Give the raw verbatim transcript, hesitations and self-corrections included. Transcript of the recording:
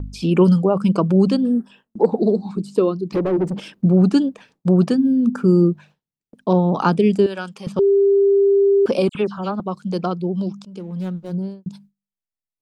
이러는 거야. 그러니까 모든 어 어 진짜 완전 대박이지. 모든 모든 그 어 아들들한테서 그 애를 바라나 봐. 근데 나 너무 웃긴 게 뭐냐면은